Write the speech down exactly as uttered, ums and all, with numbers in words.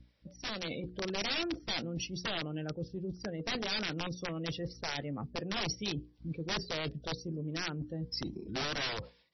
e tolleranza non ci sono nella Costituzione italiana, non sono necessarie, ma per noi sì, anche questo è piuttosto illuminante. Sì, loro